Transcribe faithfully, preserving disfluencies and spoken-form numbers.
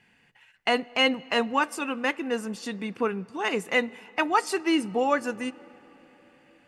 And and and what sort of mechanisms should be put in place? And and what should these boards of these